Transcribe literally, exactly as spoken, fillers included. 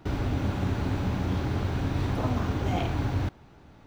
ก็รักแหละ